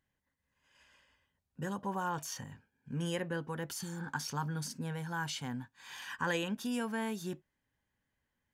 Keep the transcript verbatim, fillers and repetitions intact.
Bylo po válce. Mír byl podepsán a slavnostně vyhlášen, ale Yankeejové ji